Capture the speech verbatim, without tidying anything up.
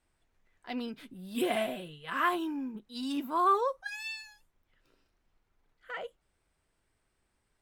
I mean, yay, I'm evil. Hi.